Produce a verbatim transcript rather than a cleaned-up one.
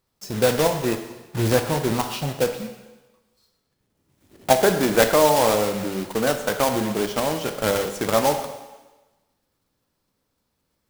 C'est d'abord des, des accords de marchand de tapis. En fait, des accords de commerce, accords de libre-échange, euh, c'est vraiment